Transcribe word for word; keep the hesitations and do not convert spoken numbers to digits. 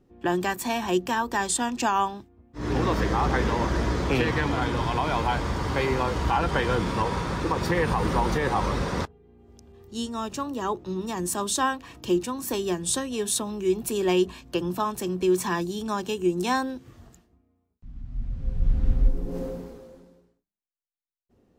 兩架車喺交界相撞。好多乘客睇到啊，車鏡咪睇到，我樓又睇，避佢，但係都避佢唔到，咁啊車頭撞車頭啊！意外中有五人受傷，其中四人需要送院治理，警方正調查意外嘅原因。